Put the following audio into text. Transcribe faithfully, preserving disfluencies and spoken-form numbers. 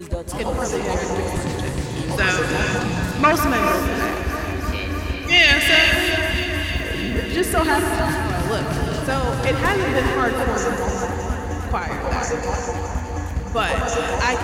So most members. Yeah, so it just so happens. Look, so it hasn't been hard for me prior to that, but I